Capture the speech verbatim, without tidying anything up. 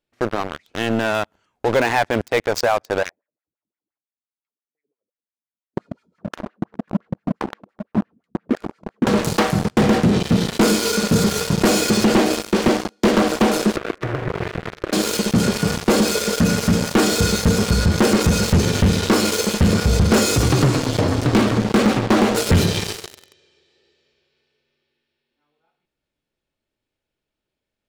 for drummers, and uh, we're going to have him take us out today.